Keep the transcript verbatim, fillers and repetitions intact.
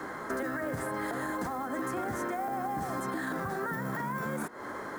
to rest all the tears stains on my face.